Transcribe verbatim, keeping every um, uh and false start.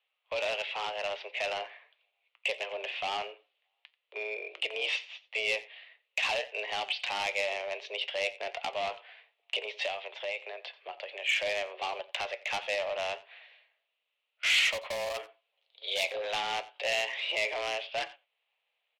Holt eure Fahrräder aus dem Keller, geht eine Runde fahren, genießt die kalten Herbsttage, wenn es nicht regnet, aber genießt sie auch, wenn es regnet. Macht euch eine schöne warme Tasse Kaffee oder Schoko, Jägerlatte, Jägermeister.